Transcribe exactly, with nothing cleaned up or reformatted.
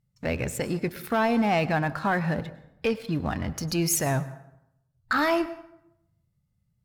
Vega said you could fry an egg on a car hood if you wanted to do so. I...